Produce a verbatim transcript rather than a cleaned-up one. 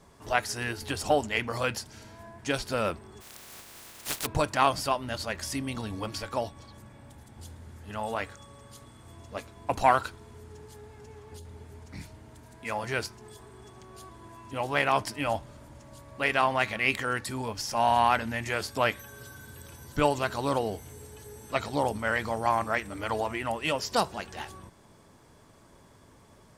plexes, just whole neighborhoods, just to, just to put down something that's like seemingly whimsical. You know, like, like a park. You know, just, you know, lay down, you know, lay down like an acre or two of sod, and then just like build like a little, like a little merry-go-round right in the middle of it. You know, you know, stuff like that.